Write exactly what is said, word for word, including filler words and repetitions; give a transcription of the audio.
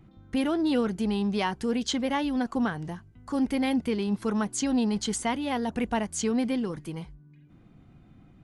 Per ogni ordine inviato riceverai una comanda, contenente le informazioni necessarie alla preparazione dell'ordine.